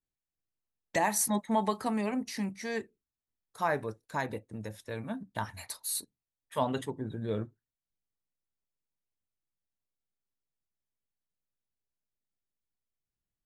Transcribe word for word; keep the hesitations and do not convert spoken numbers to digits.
Ders notuma bakamıyorum çünkü kaybet, kaybettim defterimi. Lanet olsun. Şu anda çok üzülüyorum.